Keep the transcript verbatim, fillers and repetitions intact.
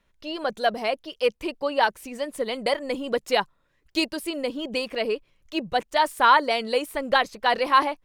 ਕੀ ਮਤਲਬ ਹੈ ਕੀ ਇੱਥੇ ਕੋਈ ਆਕਸੀਜਨ ਸਿਲੰਡਰ ਨਹੀਂ ਬਚਿਆ? ਕੀ ਤੁਸੀਂ ਨਹੀਂ ਦੇਖ ਰਹੇ ਕੀ ਬੱਚਾ ਸਾਹ ਲੈਣ ਲਈ ਸੰਘਰਸ਼ ਕਰ ਰਿਹਾ ਹੈ?